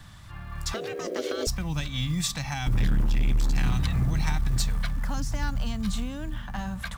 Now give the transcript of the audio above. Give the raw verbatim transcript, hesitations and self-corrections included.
Tell me about the hospital that you used to have there in Jamestown and what happened to it. It closed down in June of